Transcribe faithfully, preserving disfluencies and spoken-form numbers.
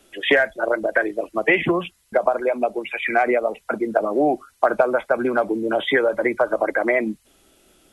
associats arrendataris dels mateixos, que parli amb la concessionària dels pàrquings de Begur per tal d'establir una condonació de tarifes d'aparcament